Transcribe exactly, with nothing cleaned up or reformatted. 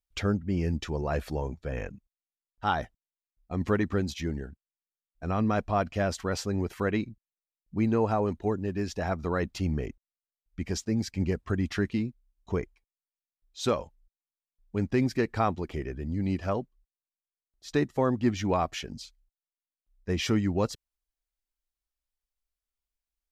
turned me into a lifelong fan. Hi, I'm Freddie Prinze Junior, and on my podcast, Wrestling with Freddie, we know how important it is to have the right teammate, because things can get pretty tricky quick. So, when things get complicated and you need help, State Farm gives you options. They show you what's